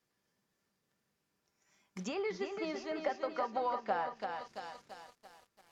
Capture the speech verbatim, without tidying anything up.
Где лежит снежинка тока-бока?